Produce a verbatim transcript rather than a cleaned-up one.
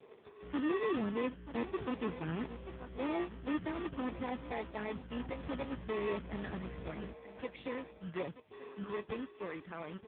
Have you ever wondered what the fuck is that? Well, we found a podcast that dives deep into the mysterious and the unexplained. Picture this: gripping storytelling